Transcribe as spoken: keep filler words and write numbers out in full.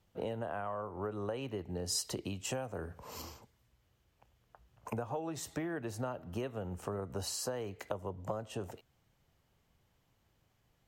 in our relatedness to each other. The Holy Spirit is not given for the sake of a bunch of